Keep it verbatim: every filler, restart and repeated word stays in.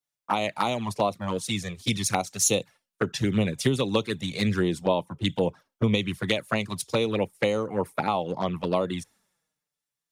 I, I almost lost my whole season. He just has to sit for two minutes. Here's a look at the injury as well for people who maybe forget. Frank, let's play a little fair or foul on Vilardi's.